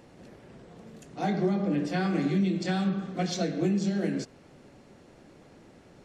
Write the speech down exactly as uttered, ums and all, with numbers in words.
I grew up in a town, a union town, much like Windsor and